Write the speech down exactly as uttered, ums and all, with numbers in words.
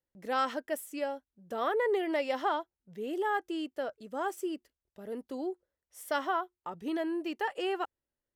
ग्राहकस्य दाननिर्णयः वेलातीत इवासीत्, परन्तु सः अभिनन्दित एव।